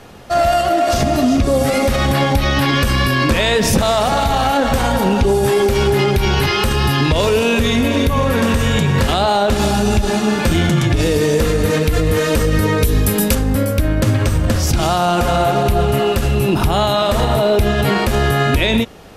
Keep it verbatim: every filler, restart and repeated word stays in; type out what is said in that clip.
내 사랑도 멀리 멀리 가는 길에 사랑하는 내